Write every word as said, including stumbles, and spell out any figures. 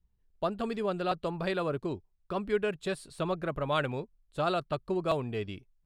పంతొమ్మిది వందల తొంభైల వరకు కంప్యూటర్ చెస్ సమగ్ర ప్రమాణము చాలా తక్కువగా ఉండేది.